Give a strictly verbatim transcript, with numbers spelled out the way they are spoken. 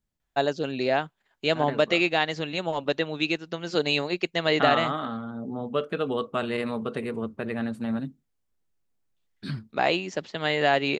वाला सुन लिया, या अरे मोहब्बतें वाह। के गाने सुन लिए, मोहब्बतें मूवी के तो तुमने सुने ही होंगे, कितने मजेदार हैं। हाँ मोहब्बत के तो बहुत पहले, मोहब्बत के बहुत पहले गाने सुने मैंने। भाई सबसे मजेदार ही